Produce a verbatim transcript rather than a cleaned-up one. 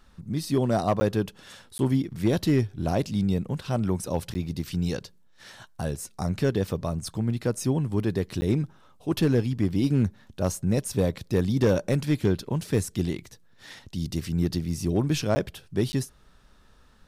Mission erarbeitet sowie Werte, Leitlinien und Handlungsaufträge definiert. Als Anker der Verbandskommunikation wurde der Claim Hotellerie bewegen, das Netzwerk der Leader, entwickelt und festgelegt. Die definierte Vision beschreibt, welches